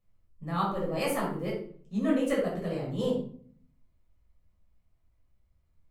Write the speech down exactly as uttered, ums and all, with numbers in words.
நாற்பது வயசாகுது, இன்னும் நீச்சல் கத்துக்கலையா நீ?